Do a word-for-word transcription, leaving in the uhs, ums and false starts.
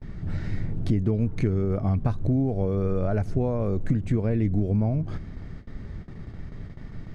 qui est donc euh, un parcours euh, à la fois culturel et gourmand.